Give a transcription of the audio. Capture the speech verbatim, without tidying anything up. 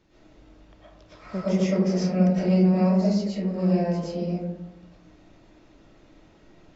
хочу посмотреть новости бурятии